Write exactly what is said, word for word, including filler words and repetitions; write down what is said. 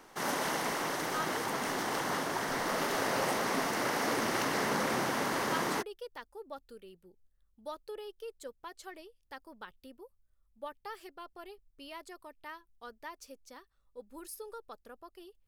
ପାଛୁଡ଼ିକି ତାକୁ ବତୁରେଇବୁ, ବତୁରେଇକି ଚୋପା ଛଡ଼େଇ ତାକୁ ବାଟିବୁ, ବଟା ହେବା ପରେ ପିଆଜ କଟା, ଅଦା ଛେଚା ଓ ଭୃସୁଙ୍ଗ ପତ୍ର ପକେଇ